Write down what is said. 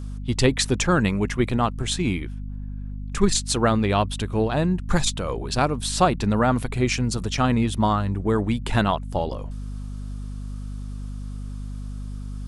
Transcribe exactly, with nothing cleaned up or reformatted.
He takes the turning which we cannot perceive, twists around the obstacle, and presto, is out of sight in the ramifications of the Chinese mind where we cannot follow.